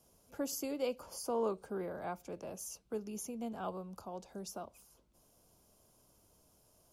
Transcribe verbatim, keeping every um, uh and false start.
Pursued a solo career after this, releasing an album called "Herself".